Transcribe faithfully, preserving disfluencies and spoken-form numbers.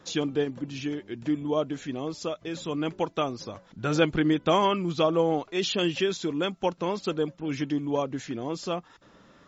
d'un budget de loi de finances et son importance. Dans un premier temps, nous allons échanger sur l'importance d'un projet de loi de finances.